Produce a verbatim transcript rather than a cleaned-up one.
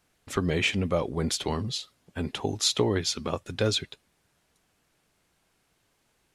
Information about windstorms and told stories about the desert.